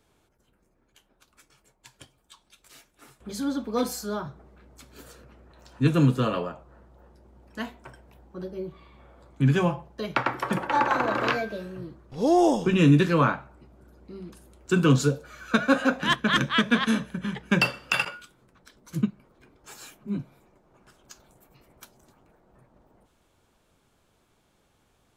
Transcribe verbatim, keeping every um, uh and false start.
你是不是不够吃啊？你怎么知道老板？来，我的给你。你的给我？对。爸爸，我的也给你。哦。闺女，你的给我。嗯。真懂事。嗯。